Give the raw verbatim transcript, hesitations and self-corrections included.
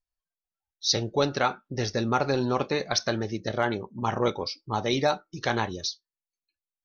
Se encuentra desde el Mar del Norte hasta el Mediterráneo, Marruecos, Madeira y Canarias.